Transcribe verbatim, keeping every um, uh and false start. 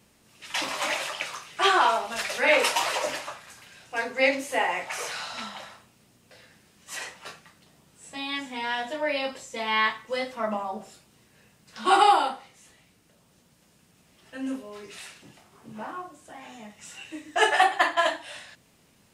Oh, my ribs. My rib sacks. Sam has a rib sack with her balls. Oh! And the voice. Ball sacks.